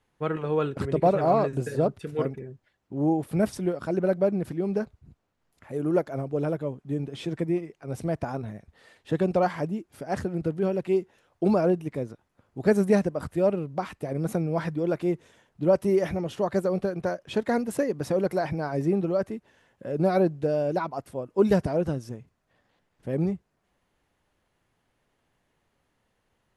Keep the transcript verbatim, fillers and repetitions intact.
اختبار اللي هو الكوميونيكيشن اختبار، اه عامل ازاي، بالظبط. التيم ورك فانت يعني. وفي نفس الوقت خلي بالك بقى ان في اليوم ده هيقولوا لك، انا بقولها لك اهو، دي الشركه دي انا سمعت عنها يعني، الشركه انت رايحها دي في اخر الانترفيو هيقول لك ايه، قوم اعرض لي كذا وكذا. دي هتبقى اختيار بحت يعني. مثلا واحد يقول لك ايه، دلوقتي احنا مشروع كذا، وانت انت شركه هندسيه بس هيقول لك لا احنا عايزين دلوقتي آه، نعرض آه، لعب اطفال، قول لي هتعرضها ازاي. فاهمني؟